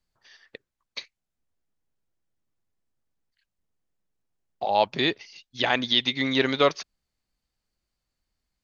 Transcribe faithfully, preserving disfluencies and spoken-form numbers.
Abi yani yedi gün yirmi dört